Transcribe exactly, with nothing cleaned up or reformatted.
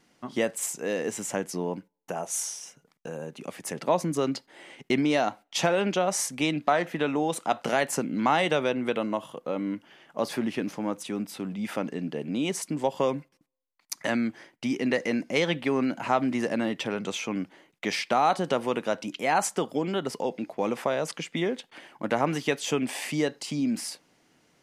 Ja. Jetzt äh, ist es halt so, dass äh, die offiziell draußen sind. E M E A Challengers gehen bald wieder los, ab dreizehnten Mai. Da werden wir dann noch ähm, ausführliche Informationen zu liefern in der nächsten Woche. Ähm, die in der N A-Region haben diese N A Challengers schon gestartet. Da wurde gerade die erste Runde des Open Qualifiers gespielt. Und da haben sich jetzt schon vier Teams